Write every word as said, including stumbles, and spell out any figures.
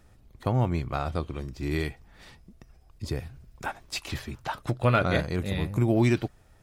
경험이 많아서 그런지 이제 나는 지킬 수 있다. 굳건하게. 네, 이렇게 예. 뭐, 그리고 오히려 또